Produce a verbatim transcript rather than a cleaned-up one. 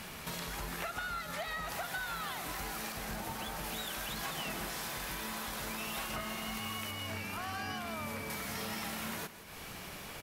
Come on, Jill, come on!